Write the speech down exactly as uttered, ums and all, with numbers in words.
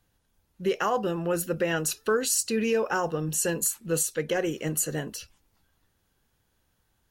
The album was the band's first studio album since "The Spaghetti Incident".